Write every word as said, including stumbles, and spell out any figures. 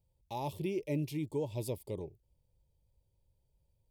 آخری انٹری کو حذف کرو